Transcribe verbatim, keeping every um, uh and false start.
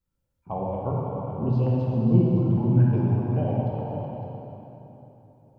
However, results from movement were never performed.